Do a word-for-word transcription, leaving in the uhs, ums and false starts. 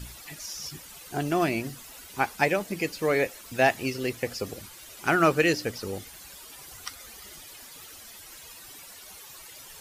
It's annoying. I, I don't think it's Roy that easily fixable. I don't know if it is fixable.